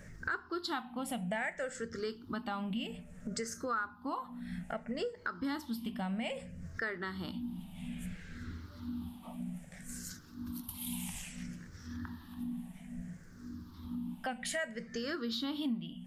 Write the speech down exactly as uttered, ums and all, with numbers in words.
अब कुछ आपको शब्दार्थ और श्रुतलेख बताऊंगी जिसको आपको अपनी अभ्यास पुस्तिका में करना है। कक्षा द्वितीय, विषय हिंदी।